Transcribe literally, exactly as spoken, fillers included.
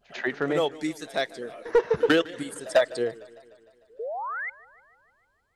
Treat for me? No, beef detector. Real beef detector.